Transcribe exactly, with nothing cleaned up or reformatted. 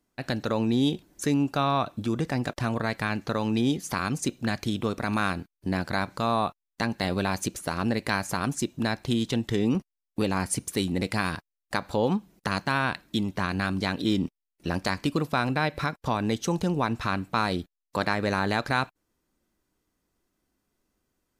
กันตรงนี้ซึ่งก็อยู่ด้วยกันกับทางรายการตรงนี้สามสิบนาทีโดยประมาณนะครับก็ตั้งแต่เวลา สิบสามนาฬิกาสามสิบนาทีจนถึงเวลา สิบสี่นาฬิกากับผมตาต้าอินตานามยางอินหลังจากที่คุณผู้ฟังได้พักผ่อนในช่วงเที่ยงวันผ่านไปก็ได้เวลาแล้วครับ